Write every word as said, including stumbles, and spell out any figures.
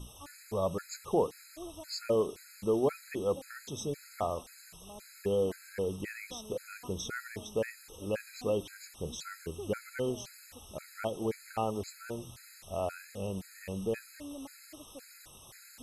Robert Court. So the way of purchasing of is against the conservative state legislature, conservative governors, uh, right-wing congressmen, uh, and and then